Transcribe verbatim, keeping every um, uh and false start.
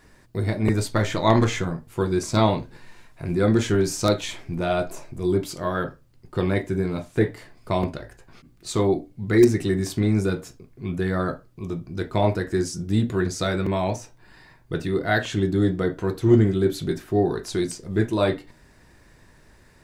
We need a special embouchure for this sound, and the embouchure is such that the lips are connected in a thick contact. So basically this means that they are the, the contact is deeper inside the mouth, but you actually do it by protruding the lips a bit forward. So it's a bit like